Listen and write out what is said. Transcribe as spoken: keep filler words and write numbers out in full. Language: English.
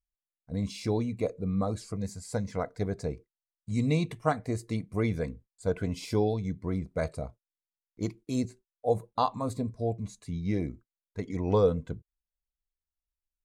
and ensure you get the most from this essential activity. You need to practice deep breathing, so to ensure you breathe better. It is of utmost importance to you that you learn to